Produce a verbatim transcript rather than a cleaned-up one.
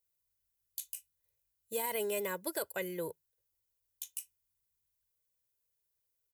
Yaron yana buga ƙwallo.